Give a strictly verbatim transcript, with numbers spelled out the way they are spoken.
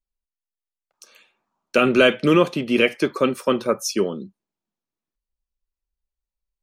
Dann bleibt nur noch die direkte Konfrontation.